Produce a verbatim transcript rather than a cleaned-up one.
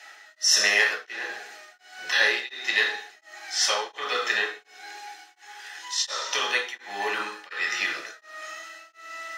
സ്നേഹത്തിന്, ധൈര്യത്തിന്, സൗഹൃദത്തിന്, ശത്രുതയ്ക്ക് പോലും പരിധിയുണ്ട്.